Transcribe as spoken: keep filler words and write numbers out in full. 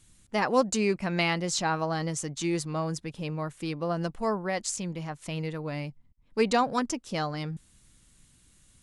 That will do, commanded Chauvelin as the Jew's moans became more feeble and the poor wretch seemed to have fainted away. We don't want to kill him.